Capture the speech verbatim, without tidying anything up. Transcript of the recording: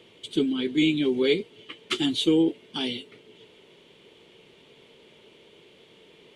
to my being away, and so I